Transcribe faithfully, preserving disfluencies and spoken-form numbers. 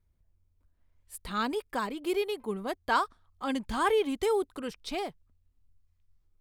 સ્થાનિક કારીગરીની ગુણવત્તા અણધારી રીતે ઉત્કૃષ્ટ છે.